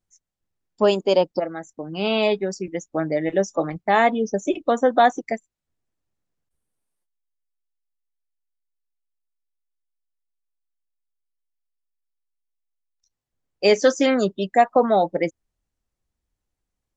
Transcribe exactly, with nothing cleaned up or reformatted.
puede interactuar más con ellos y responderle los comentarios, así, cosas básicas. Eso significa como ofrecer